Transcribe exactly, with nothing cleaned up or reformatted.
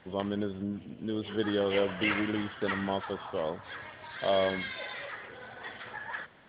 I'm in his newest video that'll be released in a month or so. Um,